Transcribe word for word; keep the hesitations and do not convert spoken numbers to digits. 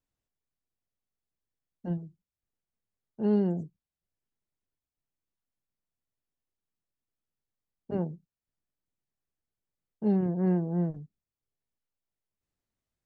うん。うん。うん。うんうんうん。